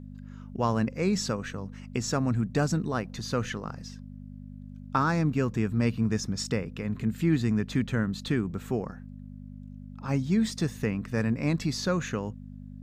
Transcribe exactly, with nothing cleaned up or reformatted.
while an asocial is someone who doesn't like to socialize. I am guilty of making this mistake and confusing the two terms too before. I used to think that an antisocial